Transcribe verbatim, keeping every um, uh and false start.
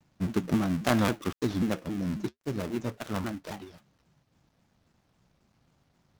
documentant el procés independentista i la vida parlamentària.